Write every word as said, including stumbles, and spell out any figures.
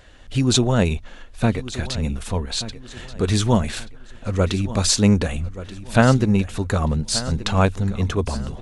He was away, faggot-cutting in the forest, but his wife, a ruddy, bustling dame, found the needful garments and tied them into a bundle.